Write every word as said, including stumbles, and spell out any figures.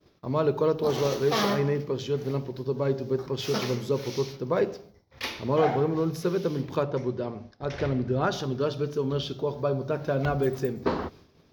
אמר לכל התורה ראית עין עין פרשיות ואינן פותרות הבית ובית פרשיות ובמזוהר פותרות את הבית? אמר לו, הדברים לא נצטוות המלפחת עבודם. עד כאן המדרש. המדרש בעצם אומר שכוח בא עם אותה טענה בעצם